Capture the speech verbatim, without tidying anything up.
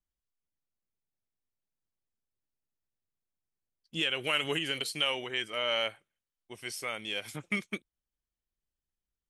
Yeah, the one where he's in the snow with his uh with his son. Yeah.